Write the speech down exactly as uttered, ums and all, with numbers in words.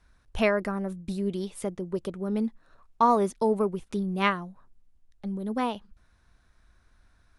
"Paragon of beauty," said the wicked woman, "all is over with thee now," and went away.